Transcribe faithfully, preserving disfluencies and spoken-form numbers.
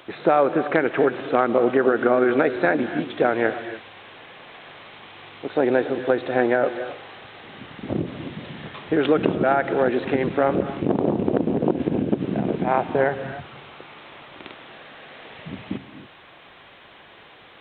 south. This is kind of towards the sun, but we'll give her a go. There's a nice sandy beach down here. Looks like a nice little place to hang out. Here's looking back at where I just came from. Down the path there.